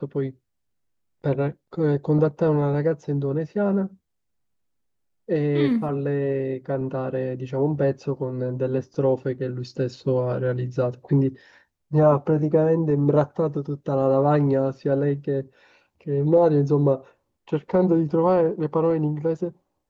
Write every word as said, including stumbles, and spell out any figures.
poi per eh, contattare una ragazza indonesiana e Mm. farle cantare, diciamo, un pezzo con delle strofe che lui stesso ha realizzato. Quindi mi ha praticamente imbrattato tutta la lavagna, sia lei che, che Mario, insomma, cercando di trovare le parole in inglese